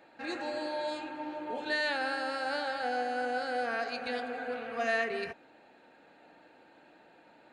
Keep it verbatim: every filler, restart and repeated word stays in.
أولئك هم الوارثون